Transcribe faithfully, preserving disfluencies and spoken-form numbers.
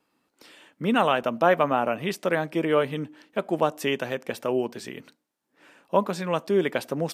Minä laitan päivämäärän historiankirjoihin ja kuvat siitä hetkestä uutisiin. Onko sinulla tyylikästä musta